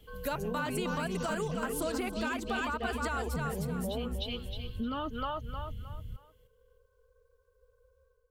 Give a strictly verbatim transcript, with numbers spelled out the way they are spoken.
गपबाजी बंद करू और सोझे काज पर वापस जाओ।